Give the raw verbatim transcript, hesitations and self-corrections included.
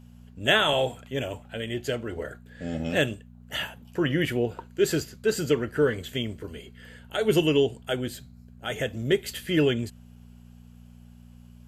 Now, you know, I mean, it's everywhere. Mm-hmm. And per usual, this is this is a recurring theme for me. I was a little, I was, I had mixed feelings